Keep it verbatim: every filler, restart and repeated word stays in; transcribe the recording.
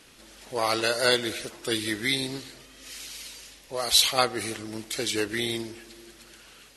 وعلى آله الطيبين وأصحابه المنتجبين